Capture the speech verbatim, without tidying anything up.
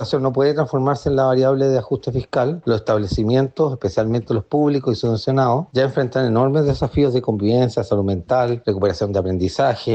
no puede transformarse en la variable de ajuste fiscal. Los establecimientos, especialmente los públicos y subvencionados, ya enfrentan enormes desafíos de convivencia, salud mental, recuperación de aprendizaje,